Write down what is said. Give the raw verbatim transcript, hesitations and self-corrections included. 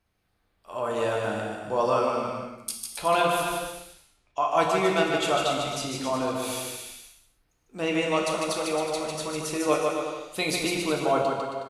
Oh yeah, man. Well, um, kind of. I, I do remember ChatGPT kind of maybe in like twenty twenty-one, twenty twenty-two, like, like things people in my